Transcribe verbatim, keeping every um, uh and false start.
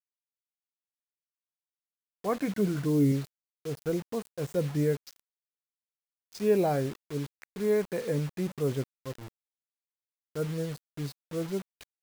What it will do is the Salesforce S F D X C L I will create an empty project for you. That means this project